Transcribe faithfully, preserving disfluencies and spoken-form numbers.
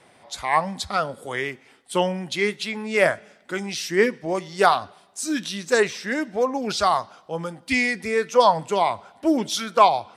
常忏悔，总结经验，跟学佛一样，自己在学佛路上，我们跌跌撞撞，不知道